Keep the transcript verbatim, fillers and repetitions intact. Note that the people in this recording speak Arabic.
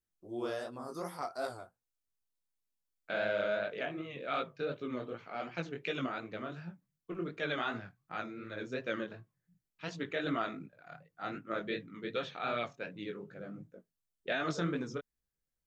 ومهدور حقها. آه يعني اه تقدر تقول مهدور حقها. محدش بيتكلم عن جمالها، كله بيتكلم عنها، عن ازاي تعملها. محدش بيتكلم عن عن ما بي- ما بيدوش حقها في تقدير وكلام وبتاع. يعني مثلا بالنسبه